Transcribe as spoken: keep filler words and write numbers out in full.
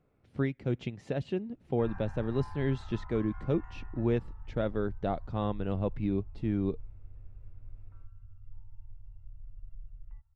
free coaching session for the best ever listeners, just go to coach with trevor dot com and it'll help you to